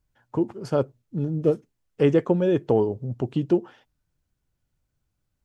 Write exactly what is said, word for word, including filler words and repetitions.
Co- O sea, no- ella come de todo, un poquito.